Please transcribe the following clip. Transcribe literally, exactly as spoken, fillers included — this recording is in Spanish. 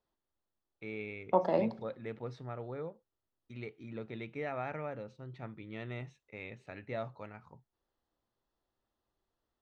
Eh, Ok. le, po- le puedes sumar huevo y, le, y lo que le queda bárbaro son champiñones eh, salteados con ajo.